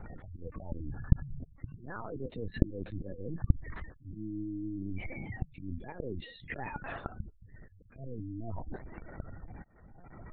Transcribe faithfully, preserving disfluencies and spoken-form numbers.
Now I get to assemble together the, the battery strap out of metal.